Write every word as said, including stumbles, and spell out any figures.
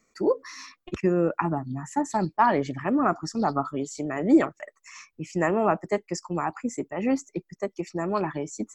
tout, et que ah bah moi ça ça me parle et j'ai vraiment l'impression d'avoir réussi ma vie en fait. Et finalement bah, peut-être que ce qu'on m'a appris c'est pas juste, et peut-être que finalement la réussite